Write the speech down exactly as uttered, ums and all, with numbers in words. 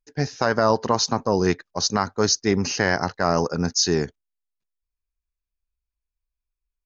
pethau fel dros Nadolig os nag oes dim lle ar gael yn y tŷ.